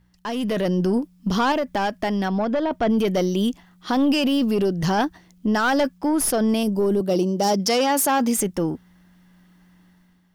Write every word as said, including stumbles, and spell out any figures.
ಐದರಂದು ಭಾರತ ತನ್ನ ಮೊದಲ ಪಂದ್ಯದಲ್ಲಿ ಹಂಗೆರಿ ವಿರುದ್ಧ ನಾಲ್ಕು ಸೊನ್ನೆ ಗೋಲುಗಳಿಂದ ಜಯ ಸಾಧಿಸಿತು.